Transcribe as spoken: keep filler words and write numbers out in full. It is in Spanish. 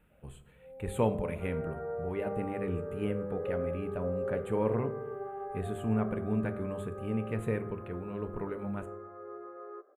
que son, por ejemplo, ¿voy a tener el tiempo que amerita un cachorro? Esa es una pregunta que uno se tiene que hacer, porque uno de los problemas más